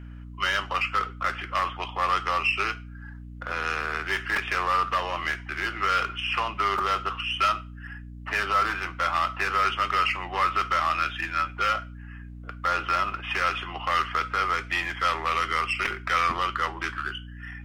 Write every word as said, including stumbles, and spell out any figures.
müəyyən başqa azlıqlara qarşı repressiyaları davam etdirir və son dövrlərdə xüsusən terrorizm bəhanə, terrorizmə qarşı mübarizə bəhanəsi ilə də bəzən siyasi müxalifətə və dini fəallara qarşı qərarlar qəbul edilir.